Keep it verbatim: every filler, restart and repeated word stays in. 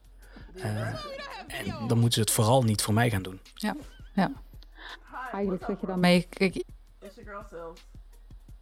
Uh, en dan moeten ze het vooral niet voor mij gaan doen. Ja, ja. Eigenlijk zeg je daarmee... Kijk,